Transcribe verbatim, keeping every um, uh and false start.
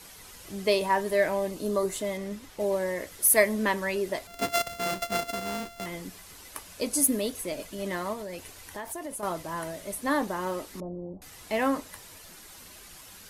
they have their own emotion or certain memory that, and it just makes it, you know, like, that's what it's all about. It's not about money. I don't,